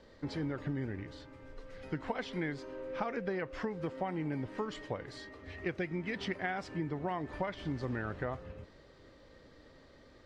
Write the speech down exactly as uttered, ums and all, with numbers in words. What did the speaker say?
in their communities. The question is, how did they approve the funding in the first place? If they can get you asking the wrong questions, America,